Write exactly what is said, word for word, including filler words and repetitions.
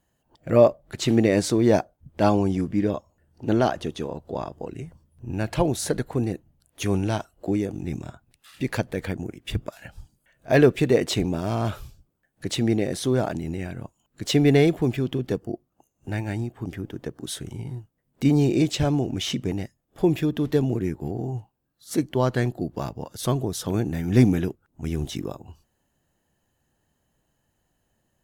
ro kachimine asoya down you biro nala jojo kwa boli na thong sat khunit jun la koyam ni ma pikhat tai khai mu ri phit pare ai lo phit de aching ma kachimine asoya ani ne ya ro kachimine phunphyu to tet pu nangan yi phunphyu to tet pu so yin ti nyi e cha mu mashi be ne phunphyu to tet mu ri ko sik twa tain ko pa bo asong ko sawet nai lai me lo ma yong ji ba bu